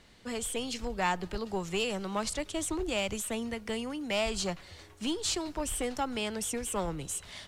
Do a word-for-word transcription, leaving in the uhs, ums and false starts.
recém-divulgado pelo governo mostra que as mulheres ainda ganham em média vinte e um por cento a menos que os homens.